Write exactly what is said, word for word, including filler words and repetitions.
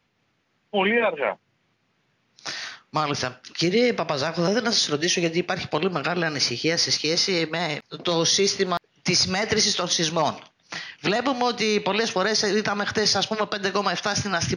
Πολύ αργά. Μάλιστα. Κύριε Παπαζάκο, θα ήθελα να σας ρωτήσω, γιατί υπάρχει πολύ μεγάλη ανησυχία σε σχέση με το σύστημα της μέτρησης των σεισμών. Βλέπουμε ότι πολλές φορές είδαμε χτες, ας πούμε, πέντε κόμμα επτά στην Asti